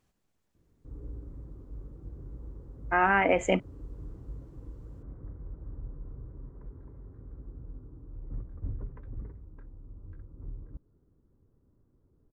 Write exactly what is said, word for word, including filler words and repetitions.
Ah, é sempre.